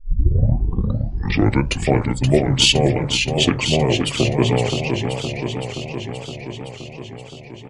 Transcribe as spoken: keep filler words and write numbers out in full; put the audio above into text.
was identified with the modern silence six miles from Bernard.